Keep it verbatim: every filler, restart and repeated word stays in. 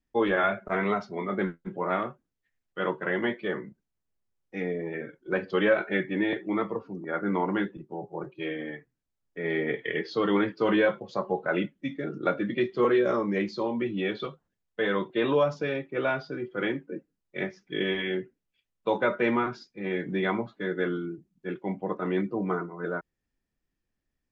ya está en la segunda temporada, pero créeme que eh, la historia eh, tiene una profundidad enorme, tipo, porque eh, es sobre una historia posapocalíptica, la típica historia donde hay zombies y eso, pero ¿qué lo hace, qué la hace diferente? Es que toca temas, eh, digamos que del, del comportamiento humano, de la